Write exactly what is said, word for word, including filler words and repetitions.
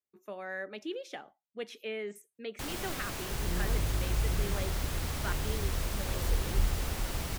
for my T V show, which is makes me so happy because it's basically like fucking